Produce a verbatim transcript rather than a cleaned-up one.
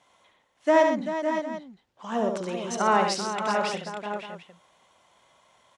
Then, then, wildly his eyes sought about him.